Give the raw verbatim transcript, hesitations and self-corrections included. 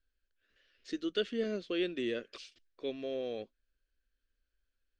Si tú te fijas hoy en día, como